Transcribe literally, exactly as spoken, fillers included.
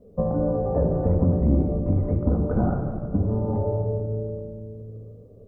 Entdecken Sie die Signum Class.